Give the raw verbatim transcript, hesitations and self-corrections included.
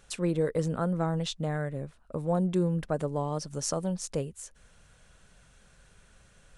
Its reader is an unvarnished narrative of one doomed by the laws of the southern states